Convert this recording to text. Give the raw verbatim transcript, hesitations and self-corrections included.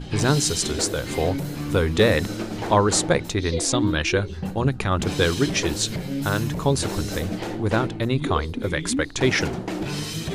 His ancestors, therefore, though dead, are respected in some measure on account of their riches and, consequently, without any kind of expectation.